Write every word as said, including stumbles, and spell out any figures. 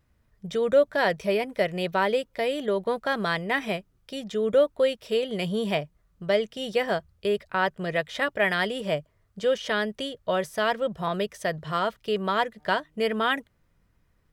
judo का अध्ययन करने वाले कई लोगों का मानना है कि जूडो कोई खेल नहीं है, बल्कि यह एक आत्मरक्षा प्रणाली है जो शांति और सार्वभौमिक सद्भाव के मार्ग का निर्माण